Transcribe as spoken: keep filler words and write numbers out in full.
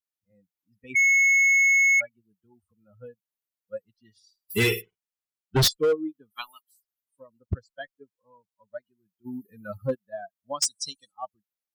and it's basically a regular dude from the hood, but it just it the story develops from the perspective of a regular dude in the hood that wants to take an opportunity,